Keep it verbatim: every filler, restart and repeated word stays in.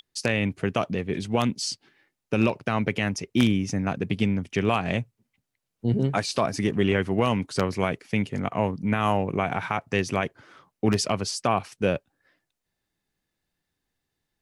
staying productive. It was once the lockdown began to ease in like the beginning of July, mm-hmm. I started to get really overwhelmed because I was like thinking like, oh, now like I had, there's like all this other stuff that